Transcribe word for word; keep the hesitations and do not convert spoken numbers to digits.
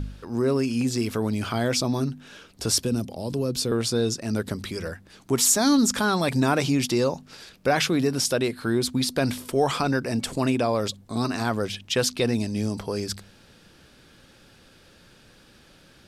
Really easy for when you hire someone to spin up all the web services and their computer, which sounds kind of like not a huge deal. But actually, we did the study at Cruise. We spend four hundred twenty dollars on average just getting a new employee's